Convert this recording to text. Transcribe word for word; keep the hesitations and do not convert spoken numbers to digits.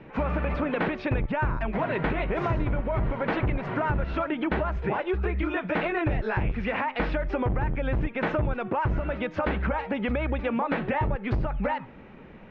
Crossing between the bitch and the guy, and what a dick. It might even work for a chicken that's fly, but shorty, you busted. Why you think you live the internet life? Cause your hat and shirts are miraculous, seeking someone to buy some of your tummy crap that you made with your mom and dad while you suck rap.